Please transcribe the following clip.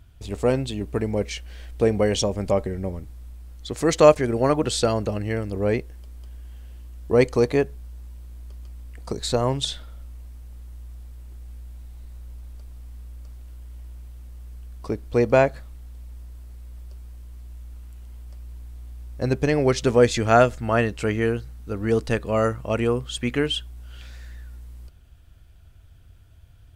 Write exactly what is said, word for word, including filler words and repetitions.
with your friends, you're pretty much playing by yourself and talking to no one. So first off, you're going to want to go to sound down here on the right. Right click it. Click sounds. Click playback. And depending on which device you have, mine it's right here, the Realtek R audio speakers.